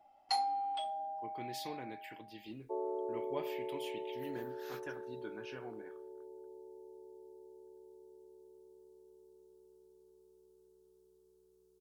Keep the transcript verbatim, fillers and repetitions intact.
Reconnaissant la nature divine, le roi fut ensuite lui-même interdit de nager en mer.